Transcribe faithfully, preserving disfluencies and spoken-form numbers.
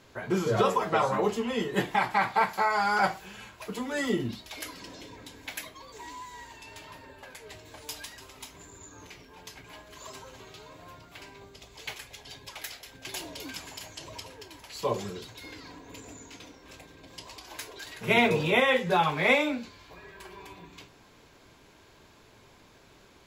This is yeah, just like Battle Royale. What you mean? What you mean? Start with it. ¡Qué mierda, man!